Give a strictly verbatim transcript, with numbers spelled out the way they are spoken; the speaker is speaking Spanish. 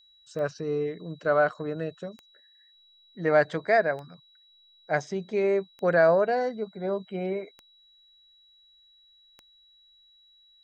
se hace un trabajo bien hecho, le va a chocar a uno. Así que por ahora yo creo que